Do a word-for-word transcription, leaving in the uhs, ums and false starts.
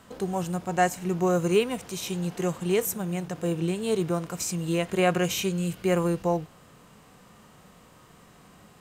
можно подать в любое время в течение трех лет с момента появления ребенка в семье. При обращении в первые полгода